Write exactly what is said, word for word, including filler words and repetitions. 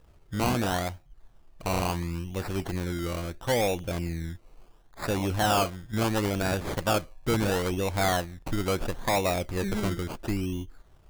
mana um, was originally uh, called, and so you have, normally in a Sabbat dinner, you'll have two loads of challah to represent those two